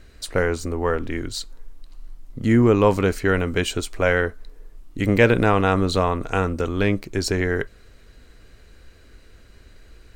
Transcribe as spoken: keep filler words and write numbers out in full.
players in the world use. You will love it if you're an ambitious player. You can get it now on Amazon, and the link is here